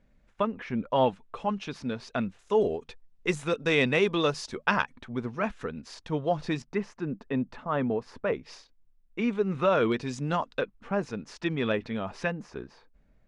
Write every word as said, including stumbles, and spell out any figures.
function of consciousness and thought is that they enable us to act with reference to what is distant in time or space, even though it is not at present stimulating our senses.